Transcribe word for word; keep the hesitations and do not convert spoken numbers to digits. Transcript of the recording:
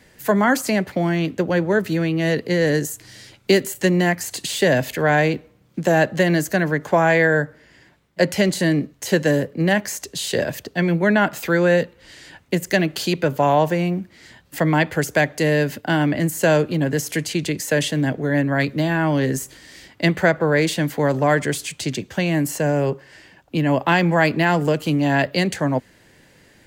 From our standpoint, the way we're viewing it is it's the next shift, right? That then is going to require attention to the next shift. I mean, we're not through it. It's going to keep evolving from my perspective. Um, and so, you know, this strategic session that we're in right now is in preparation for a larger strategic plan. So, you know, I'm right now looking at internal.